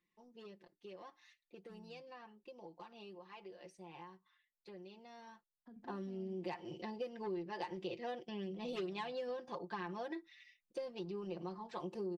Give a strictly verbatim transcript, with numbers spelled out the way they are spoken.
công việc các kiểu á, thì tự Ừ. nhiên là cái mối quan hệ của hai đứa sẽ trở nên ờ, Thân thiết hơn. ừm, gắn ờ, gần gũi và gắn kết hơn, ừ, hiểu nhau Dạ. nhiều hơn, thấu cảm hơn á. Chứ ví dụ nếu mà không sống thử